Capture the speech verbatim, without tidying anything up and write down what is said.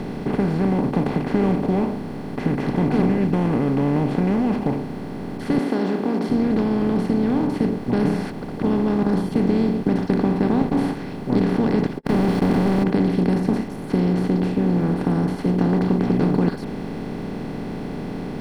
Précisément, quand tu es en quoi? Tu, tu continues dans, dans l'enseignement, je crois. C'est ça, je continue dans l'enseignement. C'est parce que pour avoir un C D I, maître de conférence, ouais. Il faut être en qualification. C'est, c'est, une, enfin, c'est un autre protocole.